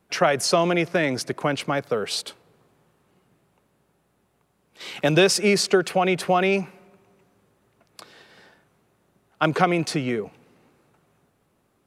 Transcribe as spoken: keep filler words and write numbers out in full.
tried so many things to quench my thirst. And this Easter twenty twenty, I'm coming to you.